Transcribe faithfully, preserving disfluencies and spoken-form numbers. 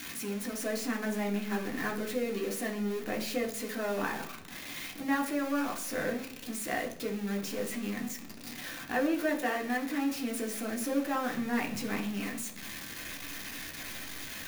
Seeing so such time as I may have an opportunity of sending you by ship to Carlisle. And now farewell, sir, he said, giving Ortiz hands. I regret that an unkind chance has thrown so gallant a knight into my hands.